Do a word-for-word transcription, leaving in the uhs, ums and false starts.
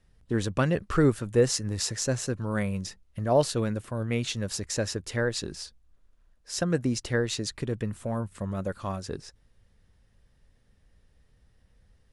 There is abundant proof of this in the successive moraines and also in the formation of successive terraces. Some of these terraces could have been formed from other causes.